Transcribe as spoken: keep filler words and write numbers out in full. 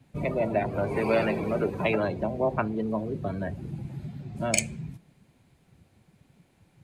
Cái ben đạp rờ xê bê này cũng nó được thay rồi chống bó phanh trên con clip mình này. À.